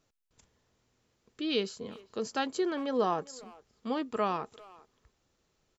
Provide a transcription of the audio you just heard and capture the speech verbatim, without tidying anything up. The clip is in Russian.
песня константина меладзе мой брат